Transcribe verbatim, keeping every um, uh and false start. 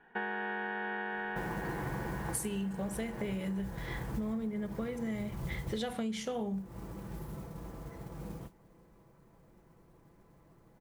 Sim, com certeza. Não, menina, pois é. Você já foi em show?